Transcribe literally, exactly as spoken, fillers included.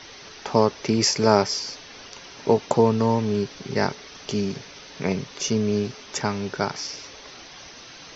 Tortillas, Okonomiyaki and Chimichangas.